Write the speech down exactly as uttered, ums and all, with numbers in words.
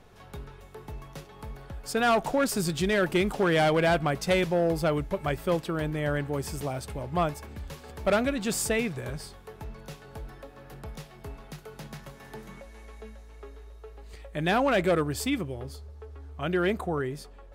So now, of course, as a generic inquiry, I would add my tables. I would put my filter in there, invoices last twelve months. But I'm going to just save this. And now when I go to receivables, under inquiries,